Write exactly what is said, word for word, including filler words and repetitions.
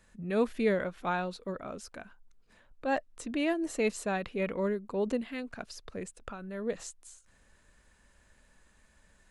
No fear of Files or Ozga. But to be on the safe side, he had ordered golden handcuffs placed upon their wrists.